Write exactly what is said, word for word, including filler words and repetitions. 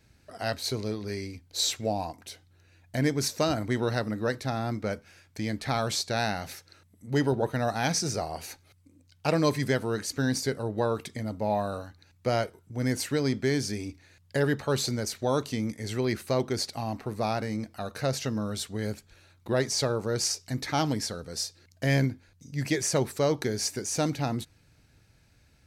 absolutely swamped. And it was fun. We were having a great time, but the entire staff, we were working our asses off. I don't know if you've ever experienced it or worked in a bar, but when it's really busy, every person that's working is really focused on providing our customers with great service and timely service. And you get so focused that sometimes